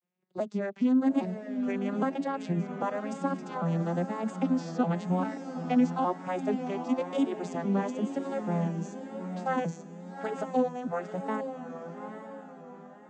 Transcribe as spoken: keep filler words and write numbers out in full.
like European linen, premium luggage options, buttery soft Italian leather bags, and so much more. And it's all priced at fifty to eighty percent less than similar brands. Plus, it's only worth the fact